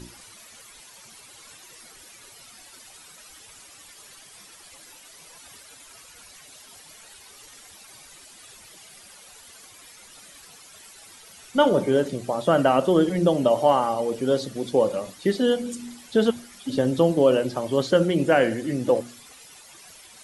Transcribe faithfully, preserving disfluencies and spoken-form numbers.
那我觉得挺划算的啊，作为运动的话，我觉得是不错的。其实就是以前中国人常说"生命在于运动"，